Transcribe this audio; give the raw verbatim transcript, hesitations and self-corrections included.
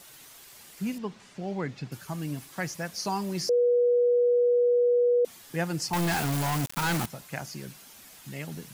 We look forward to the coming of Christ. That song we we haven't sung that in a long time. I thought Cassie had nailed it.